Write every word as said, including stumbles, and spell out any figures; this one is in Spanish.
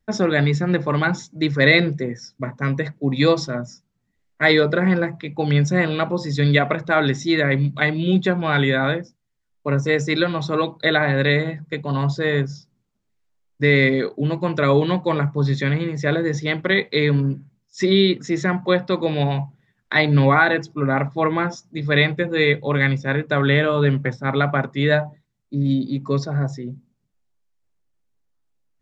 se organizan de formas diferentes, bastante curiosas. Hay otras en las que comienzas en una posición ya preestablecida. Hay, hay muchas modalidades, por así decirlo, no solo el ajedrez que conoces de uno contra uno con las posiciones iniciales de siempre. Eh, sí, sí se han puesto como a innovar, explorar formas diferentes de organizar el tablero, de empezar la partida y, y cosas así.